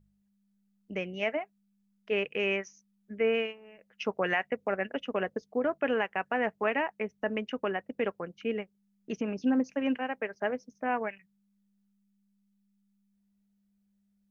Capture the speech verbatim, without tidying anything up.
de nieve, que es de chocolate por dentro, chocolate oscuro, pero la capa de afuera es también chocolate, pero con chile. Y se me hizo una mezcla bien rara, pero sabes, estaba buena.